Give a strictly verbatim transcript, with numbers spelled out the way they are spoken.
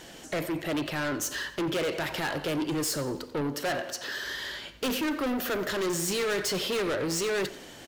every penny counts, and get it back out again, either sold or developed. If you're going from kind of zero to hero, zero